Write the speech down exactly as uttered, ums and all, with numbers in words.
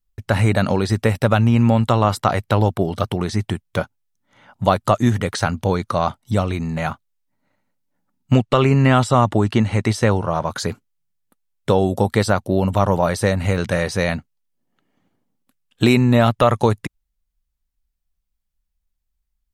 että heidän olisi tehtävä niin monta lasta, että lopulta tulisi tyttö, vaikka yhdeksän poikaa ja Linnea. Mutta Linnea saapuikin heti seuraavaksi, touko-kesäkuun varovaiseen helteeseen. Linnea tarkoitti